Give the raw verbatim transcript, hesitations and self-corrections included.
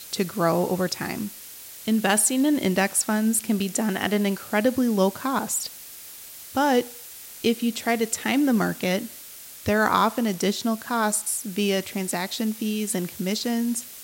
to grow over time. Investing in index funds can be done at an incredibly low cost. But if you try to time the market, there are often additional costs via transaction fees and commissions